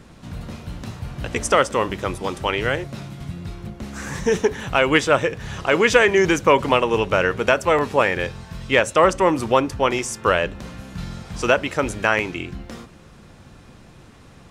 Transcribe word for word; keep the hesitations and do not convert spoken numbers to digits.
I think Starstorm becomes one twenty, right? I wish I I wish I knew this Pokemon a little better, but that's why we're playing it. Yeah, Starstorm's one twenty spread, so that becomes ninety.